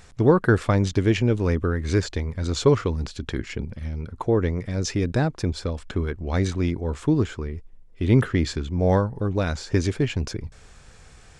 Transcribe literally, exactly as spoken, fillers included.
The worker finds division of labor existing as a social institution, and according as he adapts himself to it wisely or foolishly, it increases more or less his efficiency.